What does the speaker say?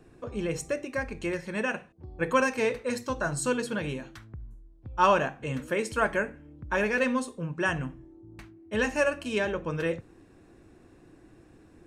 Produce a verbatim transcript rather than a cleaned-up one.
y la estética que quieres generar. Recuerda que esto tan solo es una guía. Ahora, en Face Tracker, agregaremos un plano. En la jerarquía lo pondré